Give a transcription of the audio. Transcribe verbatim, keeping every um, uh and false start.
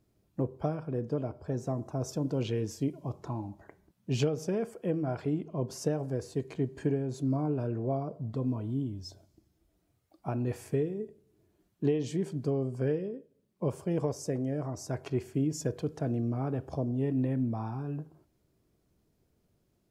nous parle de la présentation de Jésus au temple. Joseph et Marie observent scrupuleusement la loi de Moïse. En effet, les Juifs devaient offrir au Seigneur en sacrifice tout animal et premier-né mâle